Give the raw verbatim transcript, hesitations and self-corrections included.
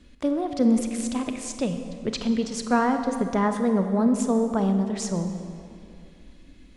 They lived in this ecstatic state, which can be described as the dazzling of one soul by another soul.